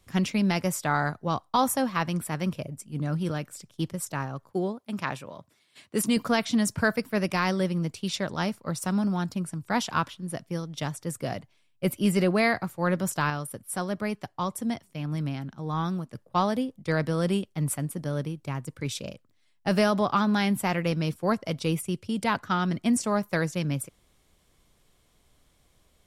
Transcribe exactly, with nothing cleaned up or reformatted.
country megastar while also having seven kids. You know he likes to keep his style cool and casual. This new collection is perfect for the guy living the t-shirt life or someone wanting some fresh options that feel just as good. It's easy to wear, affordable styles that celebrate the ultimate family man, along with the quality, durability, and sensibility dads appreciate. Available online Saturday, May fourth at j c p dot com and in-store Thursday, May sixth.